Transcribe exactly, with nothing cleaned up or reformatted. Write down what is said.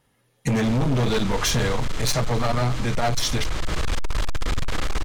En el mundo del boxeo es apodada "The Dutch Destroyer".